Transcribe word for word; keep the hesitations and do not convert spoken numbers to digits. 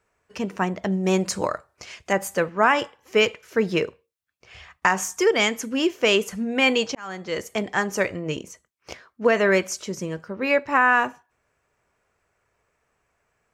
you can find a mentor that's the right fit for you. As students, we face many challenges and uncertainties, whether it's choosing a career path,